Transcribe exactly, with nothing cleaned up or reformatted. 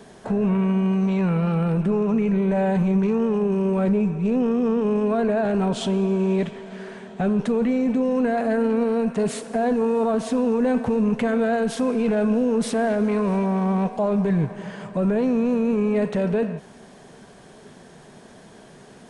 من دون الله من ولي ولا نصير أم تريدون أن تسألوا رسولكم كما سئل موسى من قبل ومن يتبدل